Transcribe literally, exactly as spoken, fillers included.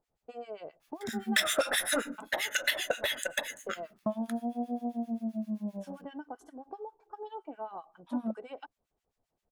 で、ほんとになんか遊びたくなって、そうで、なんか私もともと髪の毛があのちょっとグレー